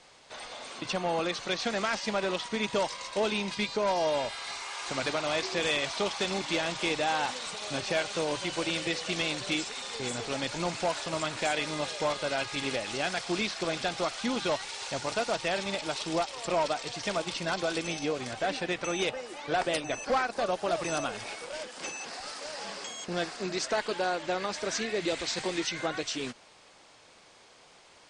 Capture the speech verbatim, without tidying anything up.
diciamo l'espressione massima dello spirito olimpico, insomma debbano essere sostenuti anche da un certo tipo di investimenti che naturalmente non possono mancare in uno sport ad alti livelli. Anna Kuliskova intanto ha chiuso e ha portato a termine la sua prova e ci stiamo avvicinando alle migliori. Natasha Detroyer, la belga, quarta dopo la prima mancia. Una, un distacco da, dalla nostra Silvia di otto secondi e cinquantacinque.